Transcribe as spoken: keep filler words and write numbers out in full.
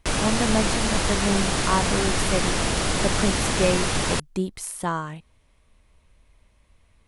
On the mention of the name Ivory City, the prince gave a deep sigh.